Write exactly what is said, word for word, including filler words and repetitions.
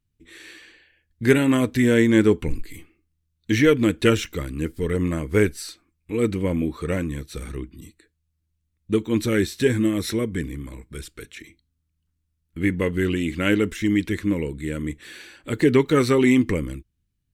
Granáty a iné doplnky. Žiadna ťažká, neforemná vec, ledva mu chrániaca hrudník. Dokonca aj stehná a slabiny mal v bezpečí. Vybavili ich najlepšími technológiami, aké dokázali implementovať.